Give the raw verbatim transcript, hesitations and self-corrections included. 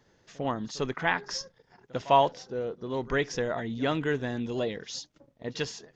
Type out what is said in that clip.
formed. So the cracks, the faults, the, the little breaks there are younger than the layers. It just